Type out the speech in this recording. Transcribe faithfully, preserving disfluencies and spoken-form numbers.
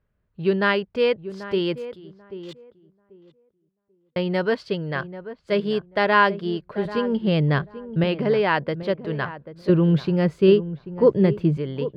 ꯌꯨꯅꯥꯏꯇꯦꯗ ꯁ꯭ꯇꯦꯠꯁꯀꯤ ꯅꯩꯅꯕꯁꯤꯡꯅ ꯆꯍꯤ ꯇꯔꯥꯒꯤ ꯈꯨꯖꯤꯡ ꯍꯦꯟꯅ ꯃꯦꯘꯥꯂꯌꯥꯗ ꯆꯠꯇꯨꯅ ꯁꯨꯔꯨꯡꯁꯤꯡ ꯑꯁꯤ ꯀꯨꯞꯅ ꯊꯤꯖꯤꯜꯂꯤ꯫